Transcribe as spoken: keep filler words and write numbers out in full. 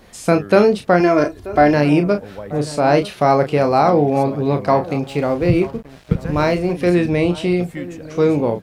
Santana de Parna... Parnaíba, no site fala que é lá o, o local que tem que tirar o veículo, mas infelizmente foi um golpe.